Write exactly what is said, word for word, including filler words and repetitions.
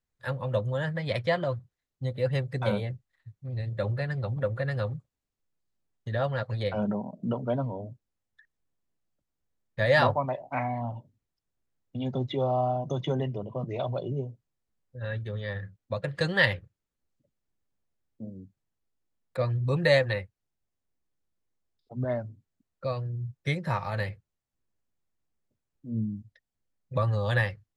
ông ông đụng nó nó giải chết luôn, như kiểu phim kinh dị. À, Đụng cái nó ngủm, đụng cái nó ngủm. Thì đó ông là con gì? à đụng, đụng cái nó ngủ. Gợi ý Đó không? con này à, hình như tôi chưa tôi chưa liên tưởng đến con gì, ông gợi ý đi. À, ví dụ nha, bọ cánh cứng này, Ừ. con bướm đêm này, Bóng đêm. con kiến thợ này, Ừ. bọ ngựa này.